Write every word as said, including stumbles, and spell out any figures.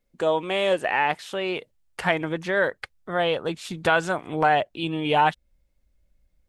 Gome is actually kind of a jerk, right? Like she doesn't let Inuyasha